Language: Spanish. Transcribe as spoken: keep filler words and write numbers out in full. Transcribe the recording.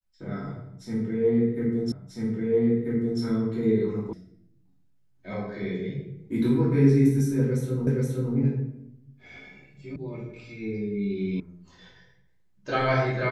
O sea, siempre he pensado, siempre he pensado que uno puede. Ok. ¿Y tú por qué decidiste estudiar gastronomía? gastronomía? Yo porque trabajé,